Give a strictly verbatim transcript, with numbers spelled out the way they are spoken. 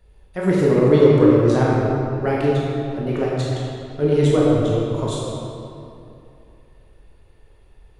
Everything on a real brave is arrogant, ragged, and neglected. Only his weapons are costly.